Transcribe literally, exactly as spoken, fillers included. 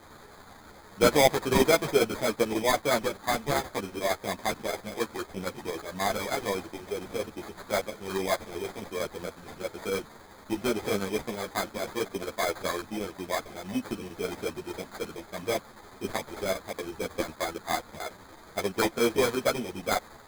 That's all for today's episode. This has been the Locked On Jets podcast, part of the Locked On Podcast Network, where team messages our motto. As always, if you enjoyed the show, please subscribe button where you're watching or listening to like the message of this episode. If you enjoyed the show and are listening on a podcast, please give it a five-star review. And if you're watching on YouTube and you enjoyed the show, give this episode a big thumbs up. This helps us out, help others get find the podcast. Have a great Thursday, everybody. We'll be back